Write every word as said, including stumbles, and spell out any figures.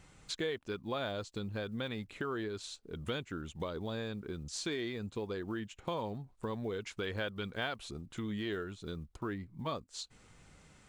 escaped at last and had many curious adventures by land and sea until they reached home, from which they had been absent two years and three months.